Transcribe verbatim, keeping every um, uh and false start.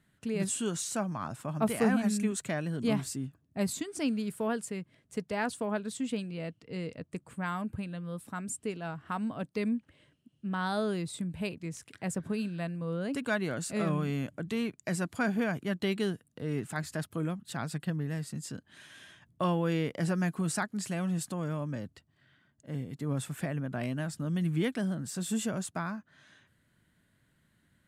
Det betyder så meget for ham. Det er jo hende, hans livs kærlighed, ja. Må man sige. Jeg synes egentlig, i forhold til, til deres forhold, der synes jeg egentlig, at, øh, at The Crown på en eller anden måde fremstiller ham og dem meget øh, sympatisk, altså på en eller anden måde. Ikke? Det gør de også, øhm. og, øh, og det, altså prøv at høre, jeg dækkede øh, faktisk deres bryllup, Charles og Camilla i sin tid, og øh, altså man kunne sagtens lave en historie om, at øh, det var også forfærdeligt med Diana og sådan noget, men i virkeligheden, så synes jeg også bare,